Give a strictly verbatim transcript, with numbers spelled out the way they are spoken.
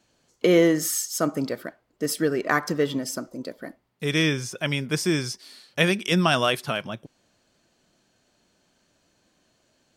is something different. This really, Activision is something different. It is. I mean, this is, I think in my lifetime, like